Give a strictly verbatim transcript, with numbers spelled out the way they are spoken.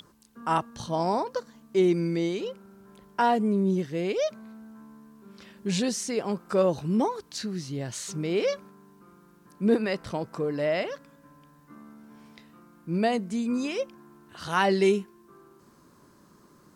apprendre, aimer, admirer. Je sais encore m'enthousiasmer, me mettre en colère, m'indigner, râler.